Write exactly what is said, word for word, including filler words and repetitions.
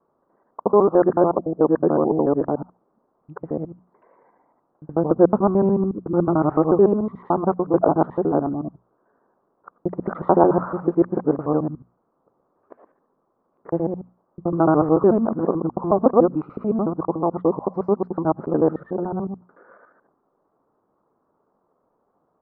ובפעמים במעברים שמנו בדעה שלנו התייחסה להחזיק בדברים. במעברים במקומות רגישים, במקומות שחוזרות מהפלב שלנו